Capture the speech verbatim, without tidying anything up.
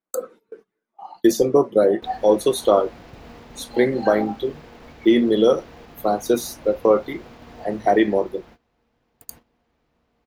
December Bride also starred Spring Byington, Dean Miller, Frances Rafferty, and Harry Morgan.